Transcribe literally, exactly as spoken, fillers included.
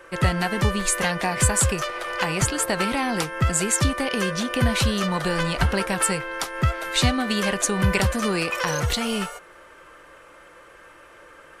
na webových stránkách Sazky a jestli jste vyhráli, zjistíte i díky naší mobilní aplikaci. Všem výhercům gratuluji a přeji